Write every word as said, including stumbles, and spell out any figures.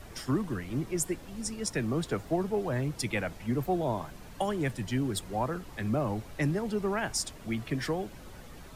TruGreen is the easiest and most affordable way to get a beautiful lawn. All you have to do is water and mow, and they'll do the rest. Weed control,